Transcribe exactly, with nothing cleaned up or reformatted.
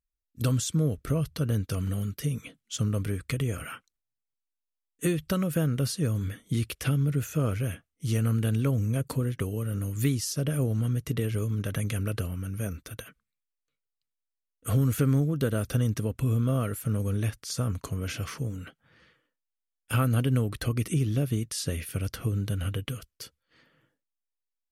De småpratade inte om någonting som de brukade göra. Utan att vända sig om gick Tamaru före genom den långa korridoren och visade Aomame till det rum där den gamla damen väntade. Hon förmodade att han inte var på humör för någon lättsam konversation. Han hade nog tagit illa vid sig för att hunden hade dött.